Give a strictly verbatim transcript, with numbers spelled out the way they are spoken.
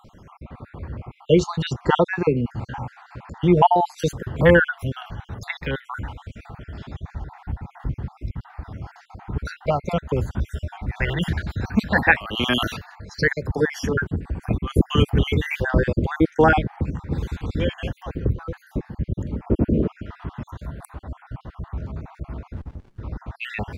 They should just gut it and U-Haul's just prepared to take over. About that business. Yeah. Take a police shirt. Let's move the area. Blue flag. Yeah, that's what it is.